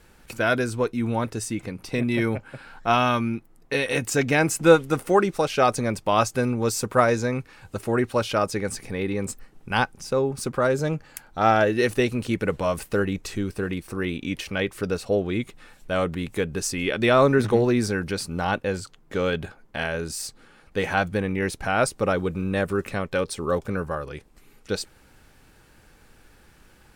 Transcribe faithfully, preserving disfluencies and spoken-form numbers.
that is what you want to see continue. um, it's against the, the forty plus shots against Boston was surprising. The forty plus shots against the Canadiens, not so surprising. Uh, if they can keep it above thirty-two, thirty-three each night for this whole week, that would be good to see. The Islanders mm-hmm. goalies are just not as good as they have been in years past, but I would never count out Sorokin or Varley. Just